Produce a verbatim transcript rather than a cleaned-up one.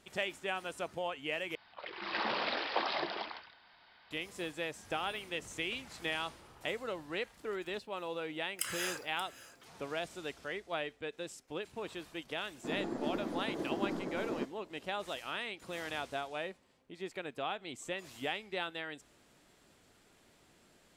He takes down the support yet again. Jinx, as they're starting this siege now, able to rip through this one, although Yang clears out the rest of the creep wave, but the split push has begun. Zed, bottom lane, no one can go to him. Look, Mikal's like, I ain't clearing out that wave. He's just going to dive me. Sends Yang down there and